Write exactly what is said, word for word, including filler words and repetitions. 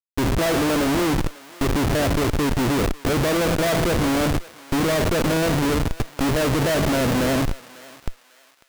It's slightly underneath with these halfway safety here. Everybody else locked up, man. You locked up, man. You, you have your back, man, man.